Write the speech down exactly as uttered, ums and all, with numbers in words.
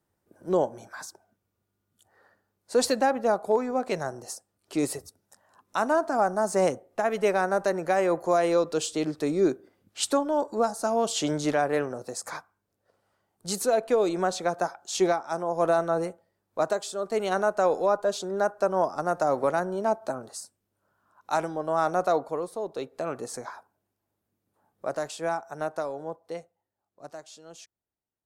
のを見ます。そしてダビデはこういうわけなんです。きゅう節。あなたはなぜダビデがあなたに害を加えようとしているという人の噂を信じられるのですか？実は今日今しがた、主があの洞穴で私の手にあなたをお渡しになったのをあなたはご覧になったのです。ある者はあなたを殺そうと言ったのですが、私はあなたを思って私の主